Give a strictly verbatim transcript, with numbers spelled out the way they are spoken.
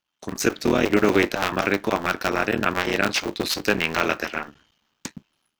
Kontzeptua hirurogeita hamarreko hamarkadaren amaieran sortu zuten Ingalaterran.